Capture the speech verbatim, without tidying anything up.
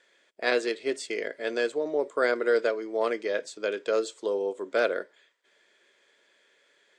as it hits here. And there's one more parameter that we want to get so that it does flow over better.